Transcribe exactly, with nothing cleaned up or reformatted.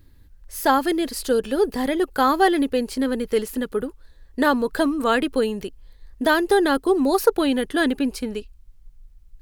Souvenir స్టోర్లో ధరలు కావాలని పెంచినవని తెలిసినప్పుడు నా ముఖం వాడిపోయింది, దాంతో నాకు మోసపోయినట్లు అనిపించింది.